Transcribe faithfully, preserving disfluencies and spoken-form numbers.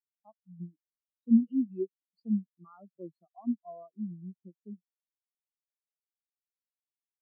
offentligt, som hun egentlig ikke sådan meget brød sig om og egentlig lige kunne se